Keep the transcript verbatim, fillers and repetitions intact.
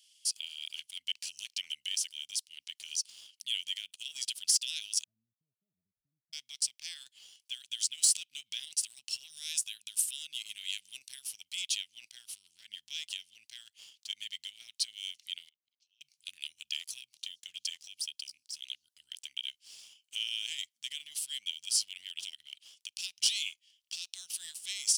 Uh, I've, I've been collecting them basically at this point because, you know, they got all these different styles. Five bucks a pair. There, there's no slip, no bounce. They're all polarized. They're, they're fun. You, you know, you have one pair for the beach. You have one pair for riding your bike. You have one pair to maybe go out to a, you know, I don't know, a day club. Do you go to day clubs? That doesn't sound like a right thing to do. Uh, hey, they got a new frame though. This is what I'm here to talk about. The Pop G. Pop art for your face.